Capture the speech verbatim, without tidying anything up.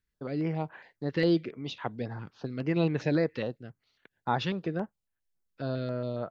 تبقى ليها نتائج مش حابينها في المدينة المثالية بتاعتنا. عشان كده